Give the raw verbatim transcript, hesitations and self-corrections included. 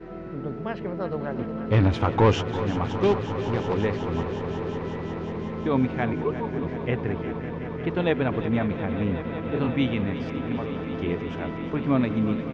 Το δοκιμάσει και μετά το βγάλει. Ένας φακός είναι μαστό για πολλές τιμές. Και ο μηχανικός έτρεχε και τον έπαιρνε από τη μια μηχανή και τον πήγαινε στην κινηματογραφική αίθουσα προκειμένου να γίνει